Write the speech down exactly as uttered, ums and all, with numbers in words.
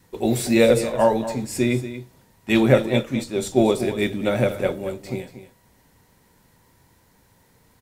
O C S or R O T C, they would have to increase their scores if they do not have that one ten.